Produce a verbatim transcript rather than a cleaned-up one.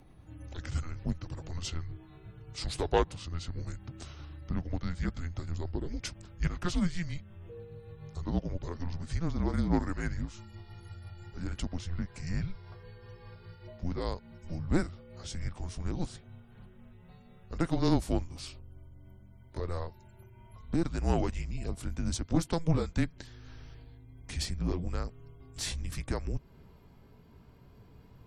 Hay que tener en cuenta para ponerse en sus zapatos en ese momento. Pero como te decía, treinta años dan para mucho. Y en el caso de Jimmy, han dado como para que los vecinos del barrio de Los Remedios hayan hecho posible que él pueda volver a seguir con su negocio. Han recaudado fondos para ver de nuevo a Jimmy al frente de ese puesto ambulante que sin duda alguna significa mucho